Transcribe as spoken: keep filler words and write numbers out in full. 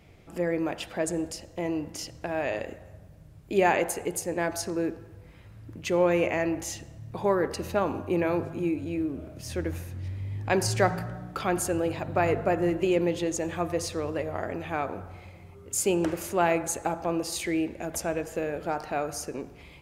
very much present, and uh, yeah, it's it's an absolute joy and horror to film. You know, you you sort of, I'm struck constantly by by the the images and how visceral they are, and how seeing the flags up on the street outside of the Rathaus and